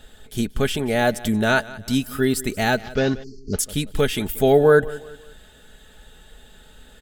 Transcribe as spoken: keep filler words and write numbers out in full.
Keep pushing ads. Do not decrease the ad spend. Let's keep pushing forward.